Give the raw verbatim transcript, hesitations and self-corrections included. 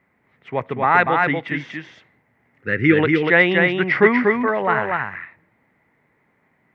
It's what the Bible teaches, that he'll exchange the truth for a lie.